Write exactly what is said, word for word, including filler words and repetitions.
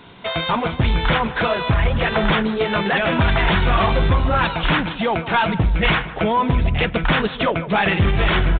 I'ma speak dumb cause I ain't got no money and I'm laughing my ass off. If I'm live cubes, yo, proudly present Quan Music at the fullest, yo, right at it.